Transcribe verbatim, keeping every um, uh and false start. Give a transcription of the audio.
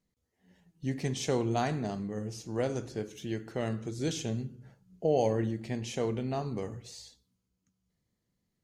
You can show line numbers relative to your current position, or you can show the numbers.